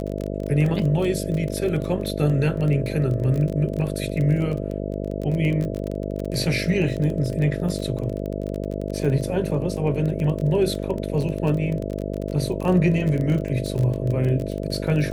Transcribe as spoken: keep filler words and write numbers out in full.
Wenn jemand Neues in die Zelle kommt, dann lernt man ihn kennen. Man macht sich die Mühe, um ihn... Ist ja schwierig, in den Knast zu kommen. Ist ja nichts Einfaches, aber wenn jemand Neues kommt, versucht man ihm, das so angenehm wie möglich zu machen, weil es keine